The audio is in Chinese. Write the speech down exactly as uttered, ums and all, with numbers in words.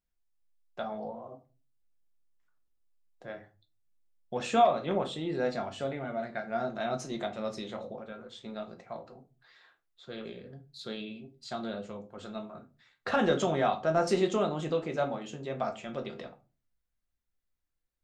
但我对我需要，因为我是一直在讲，我需要另外一半的感觉，能让自己感受到自己是活着的，心脏在跳动，所以所以相对来说不是那么看着重要，但它这些重要的东西都可以在某一瞬间把全部丢掉。